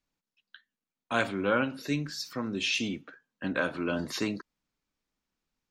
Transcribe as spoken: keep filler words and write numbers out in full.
I've learned things from the sheep, and I've learned things